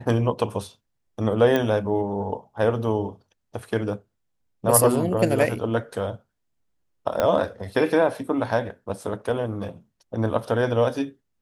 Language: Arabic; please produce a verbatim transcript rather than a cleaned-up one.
هي دي النقطة الفاصلة، إن قليل اللي هيبقوا هيرضوا التفكير ده. إنما بس الأوسط أظن براند ممكن دلوقتي الاقي. تقول لك اه آه، كده كده في كل حاجة، بس بتكلم إن إن الأكترية دلوقتي